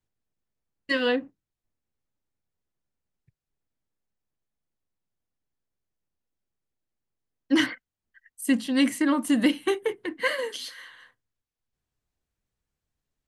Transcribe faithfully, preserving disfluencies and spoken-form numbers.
C'est vrai. C'est une excellente idée.